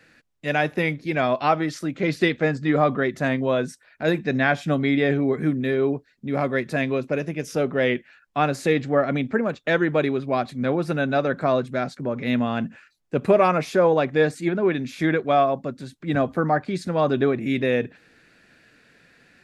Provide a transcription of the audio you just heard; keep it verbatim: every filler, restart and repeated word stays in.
And I think, you know, obviously K-State fans knew how great Tang was. I think the national media who were, who knew, knew how great Tang was. But I think it's so great on a stage where, I mean, pretty much everybody was watching. There wasn't another college basketball game on. To put on a show like this, even though we didn't shoot it well, but just, you know, for Markquis Nowell to do what he did,